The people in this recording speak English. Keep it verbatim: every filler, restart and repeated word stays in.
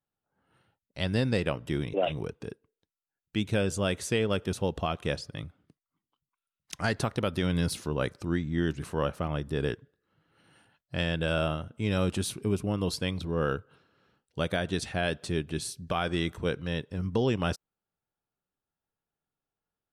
and then they don't do anything right. with it. Because like, say like this whole podcast thing, I talked about doing this for like three years before I finally did it. And, uh, you know, it just, it was one of those things where like, I just had to just buy the equipment and bully myself